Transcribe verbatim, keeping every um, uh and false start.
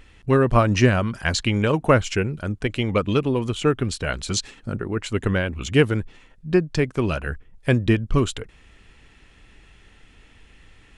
Whereupon Jem, asking no question and thinking but little of the circumstances under which the command was given, did take the letter and did post it.